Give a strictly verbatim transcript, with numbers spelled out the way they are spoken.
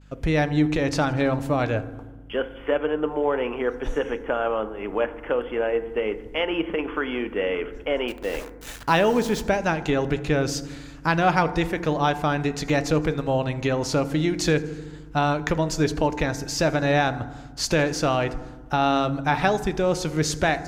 P M U K time here on Friday. Just seven in the morning here Pacific time on the West Coast United States. Anything for you, Dave. Anything. I always respect that, Gil, because I know how difficult I find it to get up in the morning, Gil. So for you to uh, come onto this podcast at seven a.m. stateside, um, a healthy dose of respect